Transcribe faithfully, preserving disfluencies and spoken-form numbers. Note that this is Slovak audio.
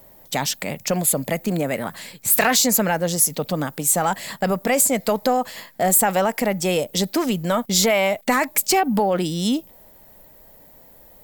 ťažké, čomu som predtým neverila. Strašne som rada, že si toto napísala, lebo presne toto sa veľakrát deje. Že tu vidno, že tak ťa bolí,